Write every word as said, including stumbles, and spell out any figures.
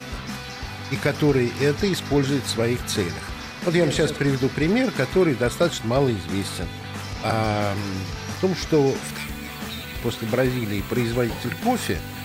и который это использует в своих целях. Вот я вам сейчас приведу пример, который достаточно малоизвестен. О том, что после Бразилии производитель кофе